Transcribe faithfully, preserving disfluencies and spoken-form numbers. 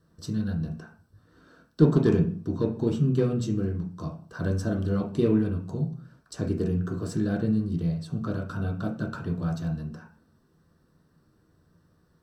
지는 않는다. 또 그들은 무겁고 힘겨운 짐을 묶어 다른 사람들 어깨에 올려놓고 자기들은 그것을 나르는 일에 손가락 하나 까딱하려고 하지 않는다.